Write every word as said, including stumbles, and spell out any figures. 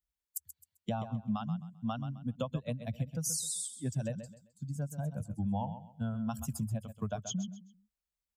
Ja, und Mann, Mann mit Doppel-N erkennt das ihr Talent zu dieser Zeit, also Gaumont, äh, macht sie zum Head of Production.